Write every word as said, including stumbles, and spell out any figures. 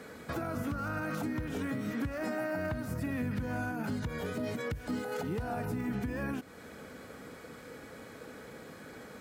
Да значит жить без тебя. Я тебе